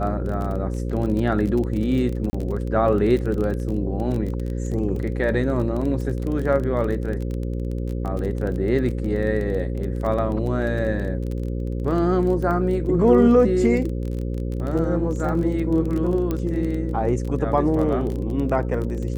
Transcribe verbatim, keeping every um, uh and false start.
da, da sintonia ali, do ritmo, gosto da letra do Edson Gomes. Sim. Porque querendo ou não, não sei se tu já viu a letra, a letra dele, que é, ele fala uma é... Vamos, amigos, lute. Vamos, amigos, lute. Aí escuta já pra não, não dar aquela desistência.